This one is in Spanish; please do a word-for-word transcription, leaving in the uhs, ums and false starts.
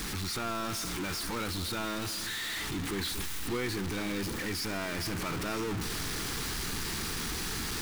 usadas, las horas usadas, y pues puedes entrar a esa, ese apartado